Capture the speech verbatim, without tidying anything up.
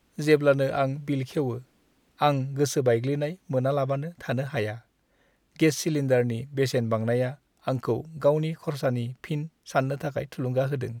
जेब्लानो आं बिल खेवो, आं गोसो बायग्लिनाय मोनालाबानो थानो हाया। गेस सिलिन्डारनि बेसेन बांनाया आंखौ गावनि खरसानि फिन सान्नो थाखाय थुलुंगा होदों।